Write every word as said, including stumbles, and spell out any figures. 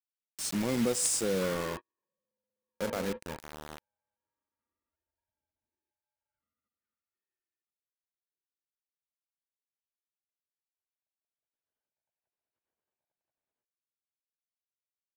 بس المهم بس آه، عيب عليك.